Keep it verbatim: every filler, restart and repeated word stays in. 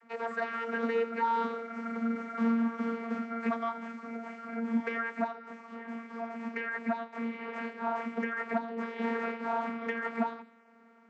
Family come, come on, miracle, miracle, miracle, miracle, miracle, miracle.